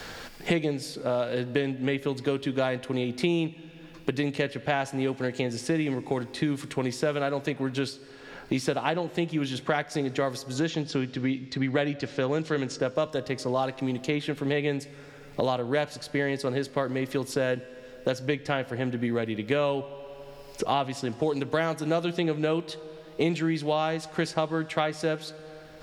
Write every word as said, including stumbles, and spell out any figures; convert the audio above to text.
Higgins uh, had been Mayfield's go-to guy in twenty eighteen, but didn't catch a pass in the opener at Kansas City and recorded two for twenty-seven. I don't think we're just, he said, I don't think he was just practicing at Jarvis' position, so to be, to be ready to fill in for him and step up, that takes a lot of communication from Higgins, a lot of reps, experience on his part. Mayfield said that's big time for him to be ready to go. It's obviously important. The Browns, another thing of note, injuries-wise, Chris Hubbard, triceps,